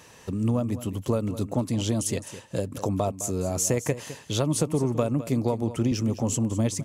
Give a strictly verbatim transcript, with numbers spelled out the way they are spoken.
no âmbito do plano de contingência de combate à seca. Já no setor urbano, que engloba o turismo e o consumo doméstico,